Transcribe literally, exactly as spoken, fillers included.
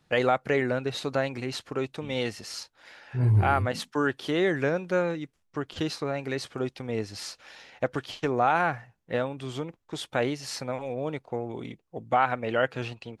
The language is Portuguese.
para ir lá para Irlanda estudar inglês por oito meses. Ah, mas Uhum. por que Irlanda e por que estudar inglês por oito meses? É porque lá é um dos únicos países, se não o único, ou, e- ou barra melhor que a gente